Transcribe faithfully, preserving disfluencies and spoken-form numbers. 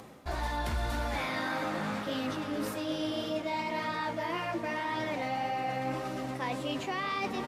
Can't you see that I'm a brother? 'Cause you tried to